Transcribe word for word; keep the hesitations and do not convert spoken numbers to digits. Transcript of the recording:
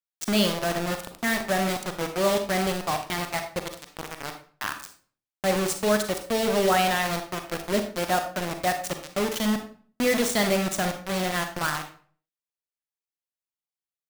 named are the most apparent remnants of the world-rending volcanic activity over the past, by whose force the full Hawaiian Island group was lifted up from the depths of the ocean, here descending some three and a half miles.